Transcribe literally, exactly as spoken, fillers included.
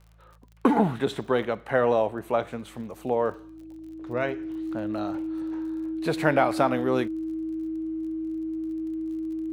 just to break up parallel reflections from the floor. Right. And uh, just turned out sounding really